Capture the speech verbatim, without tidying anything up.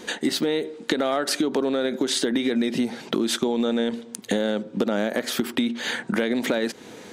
इसमें कैनार्ड्स के ऊपर उन्होंने कुछ स्टडी करनी थी, तो इसको उन्होंने बनाया एक्स फिफ्टी ड्रैगन फ्लाइज।